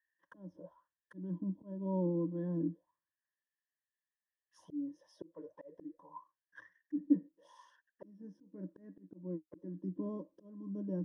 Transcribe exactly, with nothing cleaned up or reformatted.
Eso, que no es un juego real. Sí, ese es súper tétrico. Ese es súper tétrico porque el tipo, todo el mundo le